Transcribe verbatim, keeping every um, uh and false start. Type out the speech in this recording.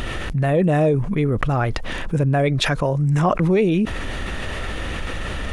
"No, no," we replied, with a knowing chuckle, "not we."